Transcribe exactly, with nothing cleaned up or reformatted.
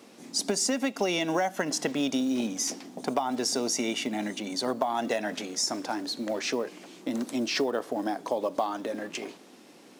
specifically in reference to B D Es, to bond dissociation energies, or bond energies, sometimes more short, in, in shorter format, called a bond energy.